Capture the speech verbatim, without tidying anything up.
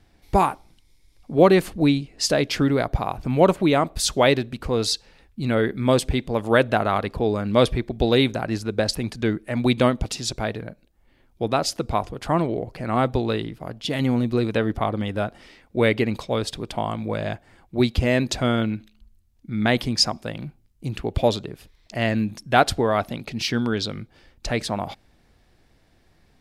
But what if we stay true to our path? And what if we aren't persuaded because, you know, most people have read that article and most people believe that is the best thing to do, and we don't participate in it? Well, that's the path we're trying to walk. And I believe, I genuinely believe with every part of me that we're getting close to a time where we can turn making something into a positive. And that's where I think consumerism takes on a